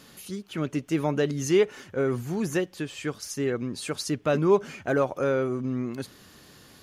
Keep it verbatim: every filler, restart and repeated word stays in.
qui ont été vandalisés. Euh, vous êtes sur ces, euh, sur ces panneaux. Alors, euh,